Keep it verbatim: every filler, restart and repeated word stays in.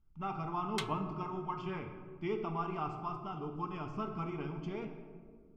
ના કરવાનું બંધ કરવું પડશે. તે તમારી આસપાસના લોકોને અસર કરી રહ્યું છે.